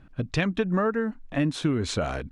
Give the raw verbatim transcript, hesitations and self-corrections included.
attempted murder, and suicide.